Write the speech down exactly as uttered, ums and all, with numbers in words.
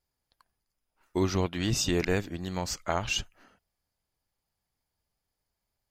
Aujourd'hui s'y élève une immense arche